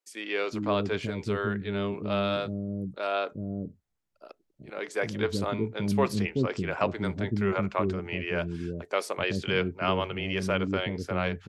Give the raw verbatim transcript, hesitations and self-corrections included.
C E Os or politicians or, you know, uh, uh, you know, executives on and sports teams, like, you know, helping them think through how to talk to the media. Like that's something I used to do. Now I'm on the media side of things, and I